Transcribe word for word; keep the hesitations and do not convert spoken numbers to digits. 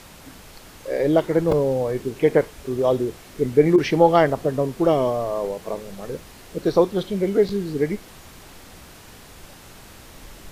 ಎಲ್ಲ ಕಡೆನೂ it will cater to all the Bengaluru Shivamogga and up and down ಕೂಡ ಪ್ರಾರಂಭ ಮಾಡಿದೆ. ಮತ್ತು south western railways is ready.